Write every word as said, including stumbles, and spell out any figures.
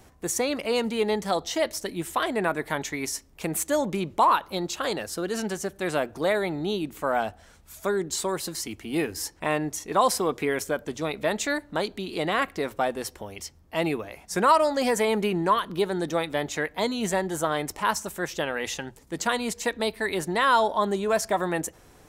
The same A M D and Intel chips that you find in other countries can still be bought in China, so it isn't as if there's a glaring need for a third source of C P Us. And it also appears that the joint venture might be inactive by this point anyway. So not only has A M D not given the joint venture any Zen designs past the first generation, the Chinese chipmaker is now on the U S government's